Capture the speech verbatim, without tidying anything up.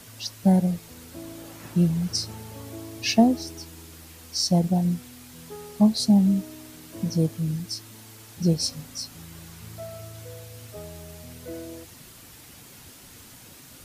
cztery, pięć, sześć, siedem, osiem, dziewięć, dziesięć.